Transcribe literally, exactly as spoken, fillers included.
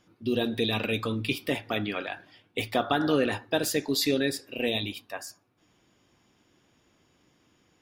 durante la Reconquista española, escapando de las persecuciones realistas.